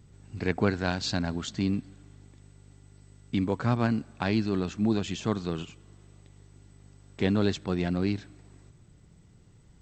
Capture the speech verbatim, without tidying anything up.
Recuerda San Agustín, invocaban a ídolos mudos y sordos que no les podían oír.